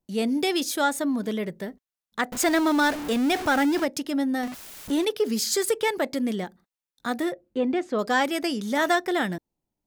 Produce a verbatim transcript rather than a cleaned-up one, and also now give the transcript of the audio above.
എൻറെ വിശ്വാസം മുതലെടുത്ത് അച്ഛനമ്മമാർ എന്നെ പറഞ്ഞു പറ്റിക്കുമെന്ന് എനിക്ക് വിശ്വസിക്കാൻ പറ്റുന്നില്ല. അത് എൻറെ സ്വകാര്യത ഇല്ലാതാക്കലാണ്.